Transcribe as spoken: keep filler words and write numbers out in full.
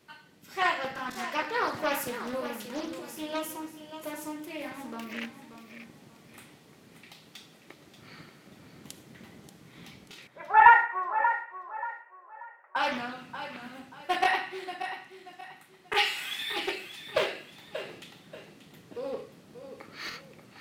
Frère, t'as capté en quoi c'est bon pour ta santé, hein, Bambi. Ah non, ah non.